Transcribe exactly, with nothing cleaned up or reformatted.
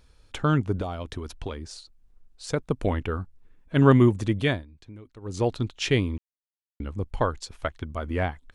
turned the dial to its place, set the pointer, and removed it again to note the resultant change of the parts affected by the act.